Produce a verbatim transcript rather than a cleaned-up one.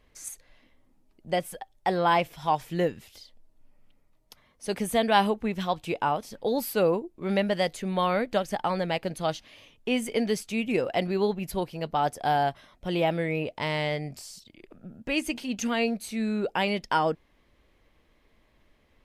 that's a life half lived. So, Cassandra, I hope we've helped you out. Also, remember that tomorrow, Doctor Elna McIntosh is in the studio, and we will be talking about uh, polyamory and basically trying to iron it out.